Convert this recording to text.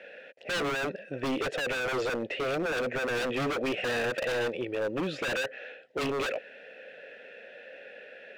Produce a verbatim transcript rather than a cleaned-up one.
Hey everyone, the It's Our Journalism team wanted to remind you that we have an email newsletter where you can get